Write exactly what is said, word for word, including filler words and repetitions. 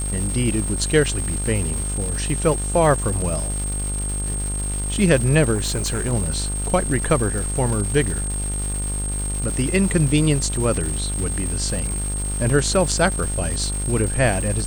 Indeed, it would scarcely be feigning, for she felt far from well. She had never, since her illness, quite recovered her former vigor. But the inconvenience to others would be the same, and her self-sacrifice would have had, at its